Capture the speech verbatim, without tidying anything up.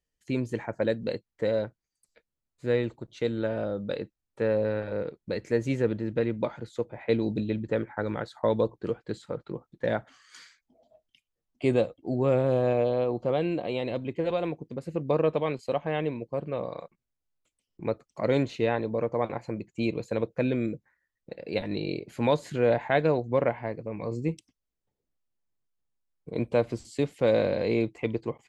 ثيمز الحفلات بقت آه، زي الكوتشيلا، بقت آه، بقت لذيذة بالنسبة لي. البحر الصبح حلو، وبالليل بتعمل حاجة مع أصحابك، تروح تسهر، تروح بتاع كده و... وكمان يعني قبل كده بقى لما كنت بسافر بره، طبعا الصراحة يعني المقارنة ما تقارنش، يعني بره طبعا أحسن بكتير، بس أنا بتكلم يعني في مصر حاجة وفي بره حاجة، فاهم قصدي؟ أنت في الصيف آه، إيه بتحب تروح